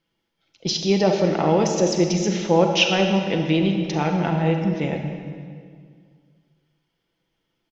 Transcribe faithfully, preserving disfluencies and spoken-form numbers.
Ich gehe davon aus, dass wir diese Fortschreibung in wenigen Tagen erhalten werden.